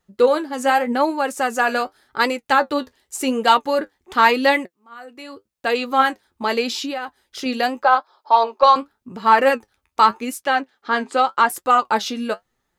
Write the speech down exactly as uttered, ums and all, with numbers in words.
दोन हजार णव वर्सा जालो आनी तातूंत Singapore, Thailand, Maldives, Taiwan, Malaysia, Sri Lanka, हाँगकाँग, Bharat, Pakistan हांचो आस्पाव आशिल्लो.